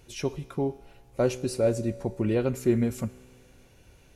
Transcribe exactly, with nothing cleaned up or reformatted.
Shōchiku beispielsweise die populären Filme von